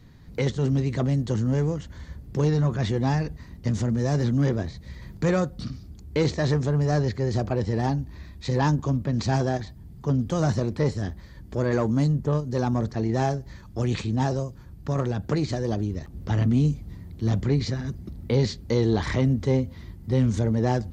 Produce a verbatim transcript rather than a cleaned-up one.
Estos medicamentos nuevos pueden ocasionar enfermedades nuevas, pero estas enfermedades que desaparecerán serán compensadas con toda certeza por el aumento de la mortalidad originado por la prisa de la vida. Para mí, la prisa es el agente de enfermedad